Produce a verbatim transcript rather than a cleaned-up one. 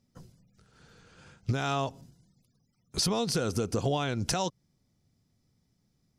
Now, Simone says that the Hawaiian Telcom